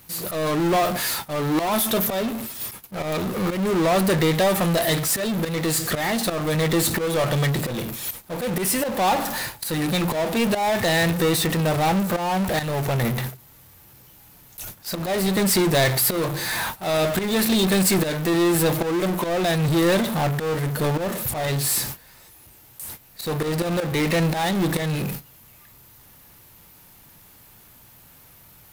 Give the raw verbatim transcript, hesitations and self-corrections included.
uh, lo uh, lost a file, uh, when you lost the data from the Excel, when it is crashed or when it is closed automatically. Okay, this is a path, so you can copy that and paste it in the run prompt and open it. So guys, you can see that. So uh, previously you can see that there is a folder called, and here auto recover files. So based on the date and time, you can